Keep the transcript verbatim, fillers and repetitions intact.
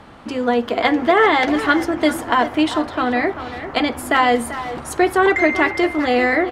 do like it. And then it comes with this uh, facial toner, and it says spritz on a protective layer